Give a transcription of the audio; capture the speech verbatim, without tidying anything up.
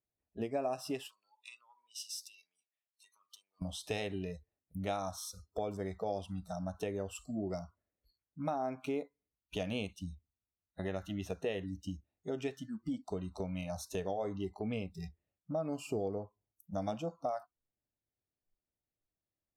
Le galassie sono enormi sistemi che contengono stelle, gas, polvere cosmica, materia oscura, ma anche pianeti, relativi satelliti e oggetti più piccoli come asteroidi e comete, ma non solo. La maggior parte